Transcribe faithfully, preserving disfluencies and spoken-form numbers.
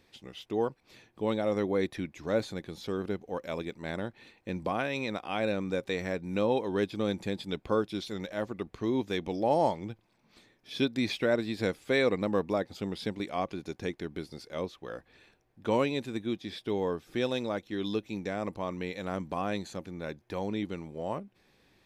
in our store, going out of their way to dress in a conservative or elegant manner, and buying an item that they had no original intention to purchase in an effort to prove they belonged. Should these strategies have failed, a number of black consumers simply opted to take their business elsewhere. Going into the Gucci store, feeling like you're looking down upon me and I'm buying something that I don't even want,